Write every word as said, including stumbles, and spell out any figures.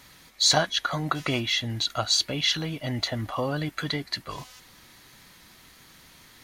Such congregations are spatially and temporally predictable.